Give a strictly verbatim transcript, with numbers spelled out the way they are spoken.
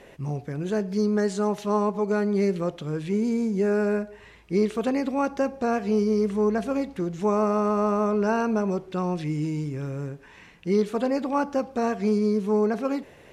Mon père nous a dit, mes enfants, pour gagner votre vie, il faut aller droit à Paris, vous la ferez toute voir, la marmotte en vie. Il faut aller droit à Paris, vous la ferez...